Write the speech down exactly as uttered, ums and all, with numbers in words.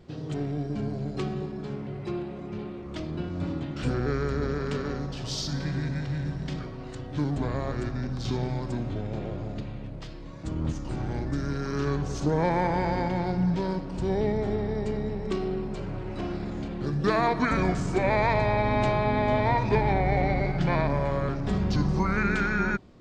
Can't you see the writings on the wall? I've come in from the cold, and I will follow my